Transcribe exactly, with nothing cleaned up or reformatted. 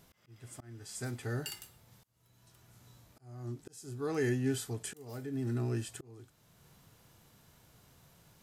Need to find the center. Um, this is really a useful tool. I didn't even know these tools